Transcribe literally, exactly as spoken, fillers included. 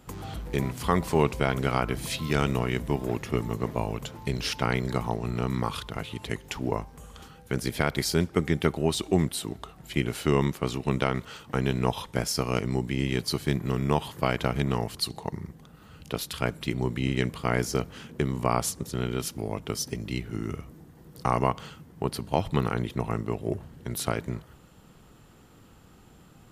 In Frankfurt werden gerade vier neue Bürotürme gebaut, in Stein gehauene Machtarchitektur. Wenn sie fertig sind, beginnt der große Umzug. Viele Firmen versuchen dann, eine noch bessere Immobilie zu finden und noch weiter hinaufzukommen. Das treibt die Immobilienpreise im wahrsten Sinne des Wortes in die Höhe. Aber wozu braucht man eigentlich noch ein Büro in Zeiten